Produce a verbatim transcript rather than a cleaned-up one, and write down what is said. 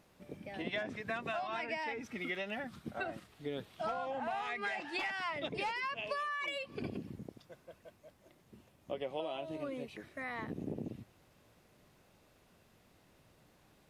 Can you guys get down that oh ladder, Chase? Can you get in there? All right, good. Oh, oh my, oh my God. God. Yeah, buddy. Okay, hold on. I'm taking a picture. Holy crap.